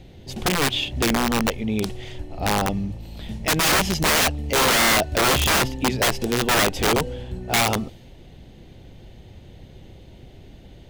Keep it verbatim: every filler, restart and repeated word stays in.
It's pretty much the union that you need. Um, and this is not a, uh, a wish list that's divisible by two. Um,